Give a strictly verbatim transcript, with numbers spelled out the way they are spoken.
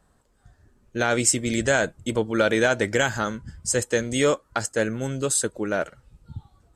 La visibilidad y popularidad de Graham se extendió hasta el mundo secular.